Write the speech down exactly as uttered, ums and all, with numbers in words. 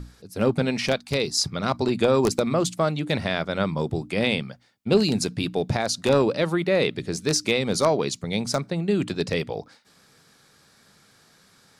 It's an open and shut case. Monopoly Go is the most fun you can have in a mobile game. Millions of people pass Go every day because this game is always bringing something new to the table.